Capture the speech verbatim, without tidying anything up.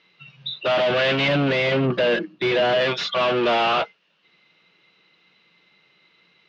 The Romanian name derives from the